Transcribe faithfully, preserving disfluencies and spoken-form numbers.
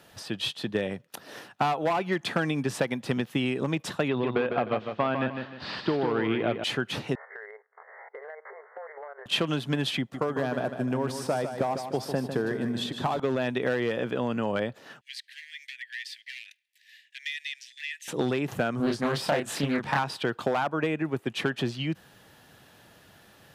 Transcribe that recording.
message today. Uh, while you're turning to Second Timothy, let me tell you a little bit of a fun story of church history. Children's ministry program at the Northside Gospel Center in the Chicagoland area of Illinois was growing by the grace of God. A man named Lance Latham, who was Northside senior pastor, collaborated with the church's youth